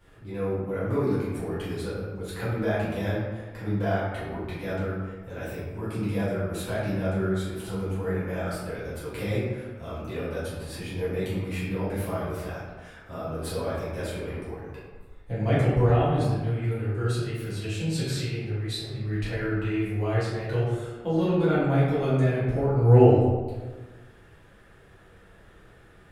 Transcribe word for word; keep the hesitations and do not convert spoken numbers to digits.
You know, what I'm really looking forward to is, uh, what's coming back again, coming back to work together, and I think working together, respecting others, if someone's wearing a mask there, that's okay. Um, you know, that's a decision they're making. We should all be fine with that. Um, and so I think that's really important. And Michael Brown is the new university physician, succeeding the recently retired Dave Weisnagel. A little bit on Michael and that important role.